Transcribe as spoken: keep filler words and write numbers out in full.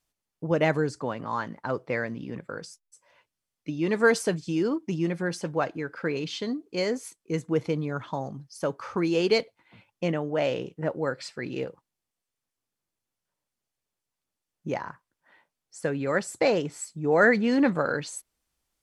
whatever's going on out there in the universe. The universe of you, the universe of what your creation is, is within your home. So create it in a way that works for you. Yeah. So your space, your universe